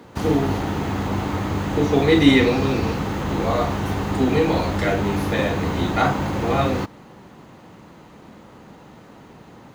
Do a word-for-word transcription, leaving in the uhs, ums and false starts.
กูกูคงไม่ดีมั้งมึงหรือว่ากูไม่เหมาะกับการมีแฟนอย่างนี้ปะเพราะว่า